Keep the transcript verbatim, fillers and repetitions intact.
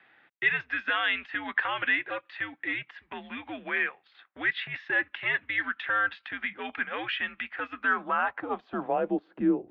It is designed to accommodate up to eight beluga whales, which he said can't be returned to the open ocean because of their lack of survival skills.